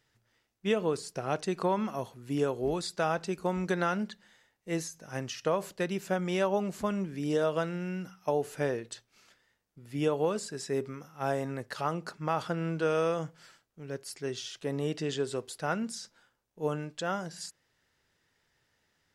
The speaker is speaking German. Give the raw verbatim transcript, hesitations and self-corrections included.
Virostaticum, auch Virostaticum genannt, ist ein Stoff, der die Vermehrung von Viren aufhält. Virus ist eben eine krankmachende, letztlich genetische Substanz und das